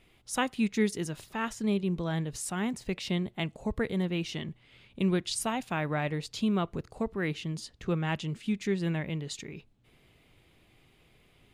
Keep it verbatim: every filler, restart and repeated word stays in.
Sci-Futures is a fascinating blend of science fiction and corporate innovation in which sci-fi writers team up with corporations to imagine futures in their industry.